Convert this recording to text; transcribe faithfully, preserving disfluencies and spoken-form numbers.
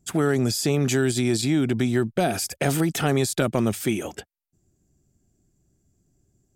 It's wearing the same jersey as you to be your best every time you step on the field.